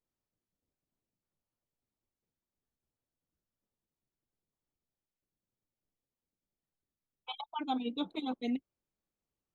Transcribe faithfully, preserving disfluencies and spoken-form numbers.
Apartamentos que los venden.